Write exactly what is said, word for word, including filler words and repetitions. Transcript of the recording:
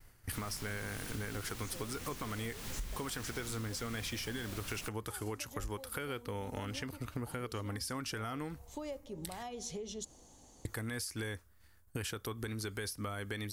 נכנס לרשתות נוספות. עוד פעם, אני, כל מה שאני משתף זה מהניסיון האישי שלי, אני בטוח שיש חברות אחרות שחושבות אחרת, או אנשים חושבים אחרת, אבל מהניסיון שלנו, להיכנס לרשתות, בין אם זה Best Buy, בין אם